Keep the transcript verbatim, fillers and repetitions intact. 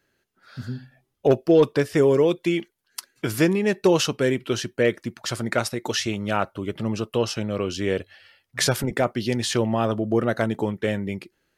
Mm-hmm. Οπότε θεωρώ ότι δεν είναι τόσο περίπτωση παίκτη που ξαφνικά στα είκοσι εννιά του, γιατί νομίζω τόσο είναι ο Ροζίερ, ξαφνικά πηγαίνει σε ομάδα που μπορεί να κάνει contending.